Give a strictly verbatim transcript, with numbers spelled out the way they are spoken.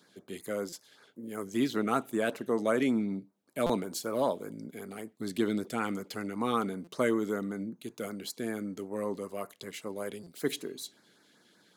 because, you know, these were not theatrical lighting elements at all. And, and I was given the time to turn them on and play with them and get to understand the world of architectural lighting fixtures.